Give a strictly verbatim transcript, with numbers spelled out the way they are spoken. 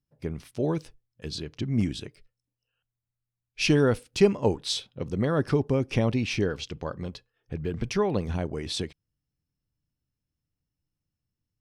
and forth as if to music. Sheriff Tim Oates of the Maricopa County Sheriff's Department had been patrolling Highway six